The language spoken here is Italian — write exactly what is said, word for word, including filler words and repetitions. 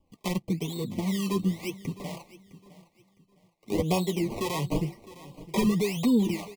parte delle bande di Jupiter, le bande dei pirati, come dei duri.